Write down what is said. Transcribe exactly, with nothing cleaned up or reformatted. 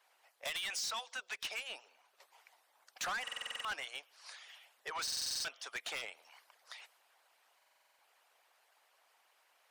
and he insulted the king. Trying to get money, it was sent to the king.